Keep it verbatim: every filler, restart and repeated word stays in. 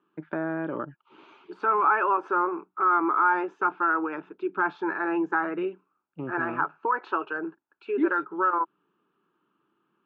like that, or? So I also, um, I suffer with depression and anxiety, mm-hmm. and I have four children, two that are grown.